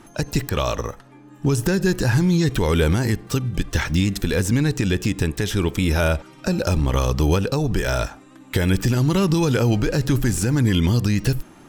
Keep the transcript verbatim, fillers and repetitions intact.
التكرار. وازدادت أهمية علماء الطب بالتحديد في الأزمنة التي تنتشر فيها الأمراض والأوبئة. كانت الأمراض والأوبئة في الزمن الماضي